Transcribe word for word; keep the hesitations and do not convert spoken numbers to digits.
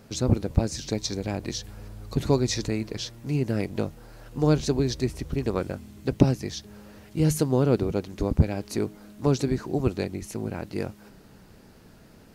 Dobro da paziš šta ćeš da radiš, kod koga ćeš da ideš, nije naivno. Moraš da budeš disciplinovana, da paziš. Ja sam morao da uradim tu operaciju, možda bih umro da je nisam uradio.